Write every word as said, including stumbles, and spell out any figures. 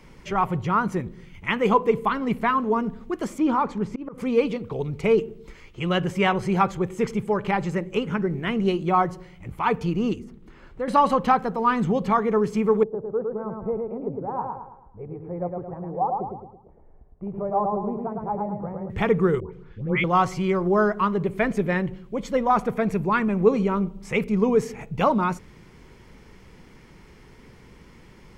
off of Johnson, and they hope they finally found one with the Seahawks receiver free agent Golden Tate. He led the Seattle Seahawks with sixty-four catches and eight hundred ninety-eight yards and five T Ds. There's also talk that the Lions will target a receiver with their first round pick in the draft. Maybe a trade up for Sammy Watkins. Detroit also re-signed tight end Brandon Pettigrew. The major loss here were on the defensive end, which they lost defensive lineman Willie Young, safety Louis Delmas,